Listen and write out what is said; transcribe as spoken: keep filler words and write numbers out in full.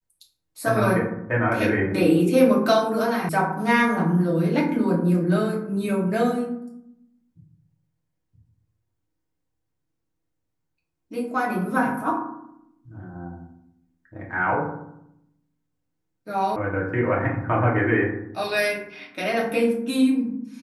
Em Xong nói rồi tiếp, em nói tiếp thêm, để đi. ý thêm một câu nữa là dọc ngang lắm lối lách luồn nhiều nơi, nhiều nơi liên quan đến vải vóc. À, cái áo. Rồi. Rồi, giờ chịu rồi. Nó là cái gì? Ok, cái này là cây kim.